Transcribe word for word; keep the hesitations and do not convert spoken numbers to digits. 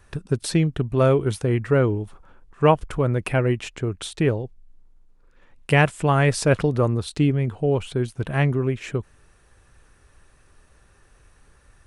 that seemed to blow as they drove dropped when the carriage stood still. Gadflies settled on the steaming horses that angrily shook.